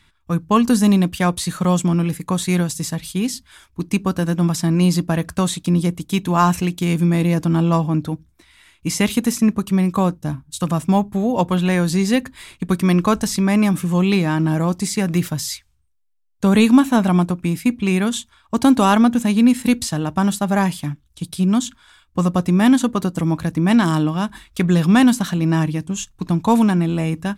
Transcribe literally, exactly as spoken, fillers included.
Ο Υπόλυτος δεν είναι πια ο ψυχρός μονολιθικός ήρωας της αρχής, που τίποτα δεν τον βασανίζει παρεκτός η κυνηγετική του άθλη και η ευημερία των αλόγων του. Εισέρχεται στην υποκειμενικότητα, στο βαθμό που, όπως λέει ο Ζίζεκ, υποκειμενικότητα σημαίνει αμφιβολία, αναρώτηση, αντίφαση. Το ρήγμα θα δραματοποιηθεί πλήρως όταν το άρμα του θα γίνει θρύψαλα πάνω στα βράχια και εκείνος, ποδοπατημένος από τα τρομοκρατημένα άλογα και μπλεγμένος στα χαλινάρια τους που τον κόβουν ανελαίητα,